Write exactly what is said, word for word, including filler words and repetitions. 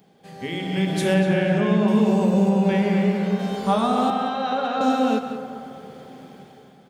इन चरणों में हाथ